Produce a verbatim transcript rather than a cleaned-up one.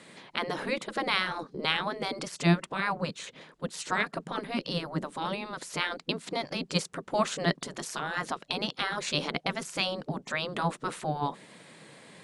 and the hoot of an owl, now and then disturbed by a witch, would strike upon her ear with a volume of sound infinitely disproportionate to the size of any owl she had ever seen or dreamed of before.